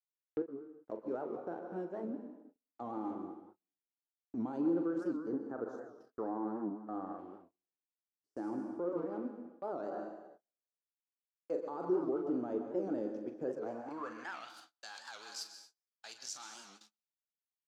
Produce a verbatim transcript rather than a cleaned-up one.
help you out with that kind of thing. Um, my university didn't have a strong um, sound program, but it oddly worked in my advantage because I knew enough that I was, I designed